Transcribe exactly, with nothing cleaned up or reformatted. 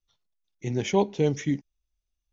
In the short-term future,